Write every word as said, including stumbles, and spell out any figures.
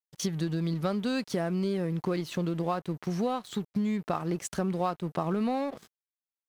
de deux mille vingt-deux qui a amené une coalition de droite au pouvoir, soutenue par l'extrême droite au Parlement.